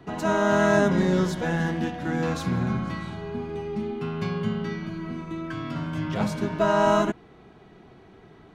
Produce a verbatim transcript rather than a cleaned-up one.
Time we'll spend at Christmas just about